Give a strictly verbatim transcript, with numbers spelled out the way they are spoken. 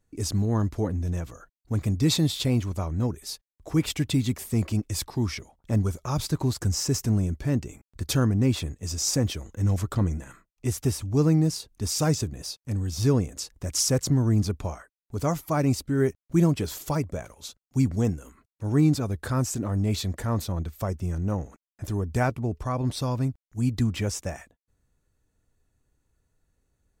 is more important than ever. When conditions change without notice, quick strategic thinking is crucial. And with obstacles consistently impending, determination is essential in overcoming them. It's this willingness, decisiveness, and resilience that sets Marines apart. With our fighting spirit, we don't just fight battles, we win them. Marines are the constant our nation counts on to fight the unknown. And through adaptable problem solving, we do just that.